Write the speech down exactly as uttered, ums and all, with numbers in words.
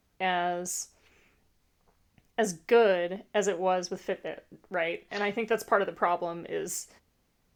as as good as it was with Fitbit, right? And I think that's part of the problem is